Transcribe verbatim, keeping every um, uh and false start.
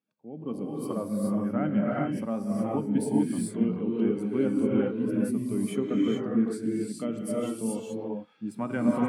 образов с разными номерами, с разными подписями, там, то эл ти эс би, то для бизнеса, то еще какой-то версии. Мне кажется, что несмотря на то,